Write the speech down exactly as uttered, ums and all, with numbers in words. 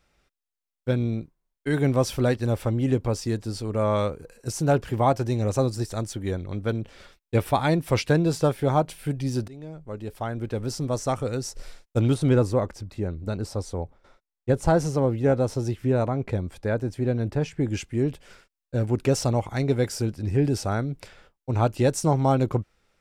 wenn irgendwas vielleicht in der Familie passiert ist oder es sind halt private Dinge, das hat uns nichts anzugehen. Und wenn der Verein Verständnis dafür hat, für diese Dinge, weil der Verein wird ja wissen, was Sache ist, dann müssen wir das so akzeptieren. Dann ist das so. Jetzt heißt es aber wieder, dass er sich wieder rankämpft. Der hat jetzt wieder ein Testspiel gespielt, äh, wurde gestern auch eingewechselt in Hildesheim und hat jetzt nochmal eine